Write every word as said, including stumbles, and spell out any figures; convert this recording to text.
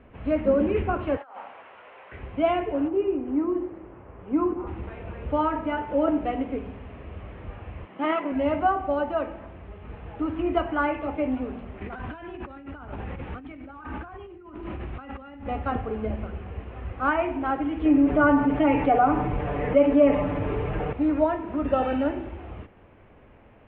जे दोन्ही पक्ष they have only used youth for their own benefit. They have never bothered to see the plight of a youth. लाखांनी गोंयकार म्हणजे लाखांनी youth आज गोंयांत बेकार पडिल्ले आसा. आयज नागलीची युथान डिसायड केला that yes, we want good governance.